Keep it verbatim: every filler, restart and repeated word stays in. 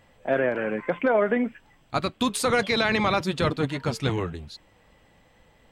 अरे अरे अरे कसले होर्डिंग्स? आता तूच सगळं केलं आणि मलाच विचारतोय की कसले होर्डिंग्स?